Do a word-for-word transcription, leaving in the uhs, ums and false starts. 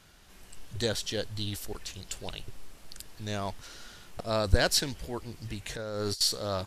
DeskJet D fourteen twenty. Now, uh, that's important because uh,